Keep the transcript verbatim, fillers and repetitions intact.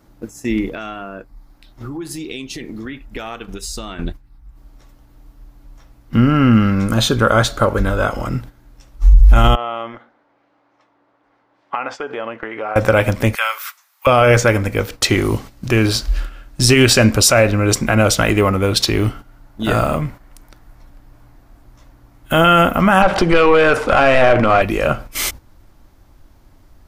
Let's see. Uh, who is the ancient Greek god of the sun? Hmm. I should. I should probably know that one. Um. Honestly, the only Greek god that I can think of. Well, I guess I can think of two. There's Zeus and Poseidon, but it's, I know it's not either one of those two. Yeah. Um, uh, I'm gonna have to go with. I have no idea.